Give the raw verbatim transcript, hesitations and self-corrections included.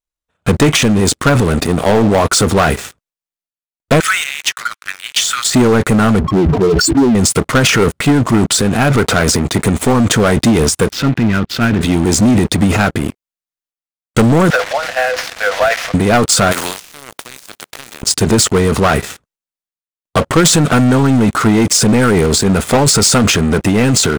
Addiction is prevalent in all walks of life. Every age group and each socioeconomic group will experience the pressure of peer groups and advertising to conform to ideas that something outside of you is needed to be happy. The more that one adds to their life from the outside will place the dependence to this way of life. A person unknowingly creates scenarios in the false assumption that the answer